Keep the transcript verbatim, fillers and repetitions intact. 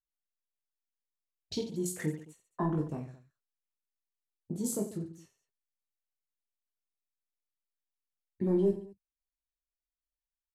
Peak District, Angleterre. dix-sept août. Le lieu